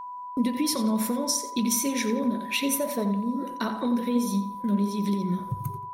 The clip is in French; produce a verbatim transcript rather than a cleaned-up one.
Depuis son enfance, il séjourne chez sa famille à Andrézy dans les Yvelines.